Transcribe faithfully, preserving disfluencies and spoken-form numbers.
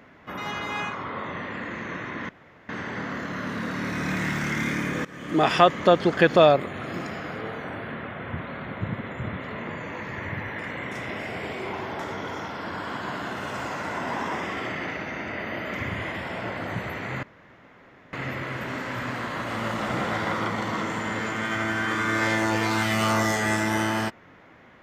محطة القطار.